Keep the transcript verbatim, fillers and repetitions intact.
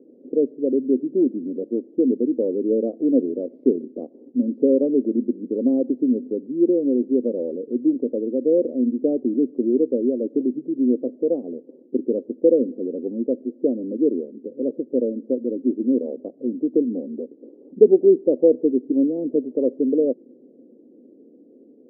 presso dalle beatitudini. La soluzione per i poveri era una vera scelta. Non c'erano equilibri diplomatici nel suo agire o nelle sue parole, e dunque Padre Kader ha invitato i vescovi europei alla sollecitudine pastorale, perché la sofferenza della comunità cristiana in Medio Oriente è la sofferenza della Chiesa in Europa e in tutto il mondo. Dopo questa forte testimonianza, tutta l'Assemblea